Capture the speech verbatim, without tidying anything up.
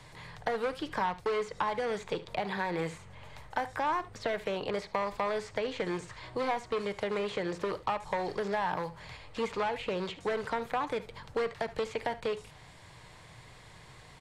A rookie cop who is idealistic and honest. A cop serving in a small police station who has been determined to uphold the law. His life changed when confronted with a psychotic